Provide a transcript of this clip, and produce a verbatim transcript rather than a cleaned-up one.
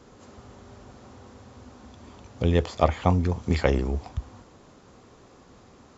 лепс архангел михаил